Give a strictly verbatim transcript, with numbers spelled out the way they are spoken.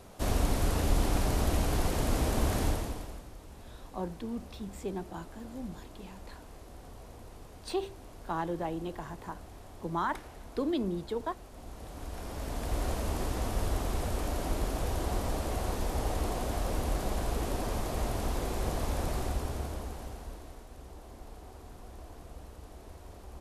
और दूध ठीक से न पाकर वो मर गया था। छी, कालुदाई ने कहा था, कुमार तुम इन नीचों का